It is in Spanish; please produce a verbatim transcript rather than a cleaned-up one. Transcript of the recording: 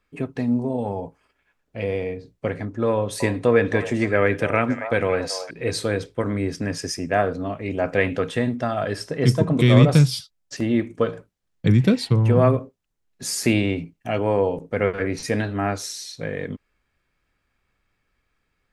Yo tengo, eh, por ejemplo, ciento veintiocho gigabytes de RAM, pero es, eso es por mis necesidades, ¿no? Y la treinta ochenta, este- ¿Y esta por qué computadora, s- editas? sí, pues ¿Editas yo o...? hago, sí, hago, pero ediciones más, eh,